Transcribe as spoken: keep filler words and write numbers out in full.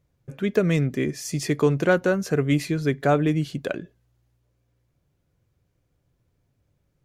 gratuitamente si se contratan servicios de cable digital.